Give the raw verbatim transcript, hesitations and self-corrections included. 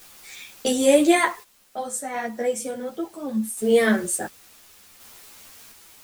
Y ella, o sea, traicionó tu confianza.